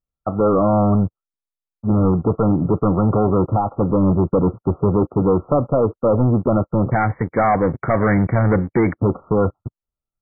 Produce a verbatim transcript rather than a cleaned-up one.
have their own, you know, different different wrinkles or tax advantages that are specific to those subtypes. But I think you've done a fantastic job of covering kind of the big picture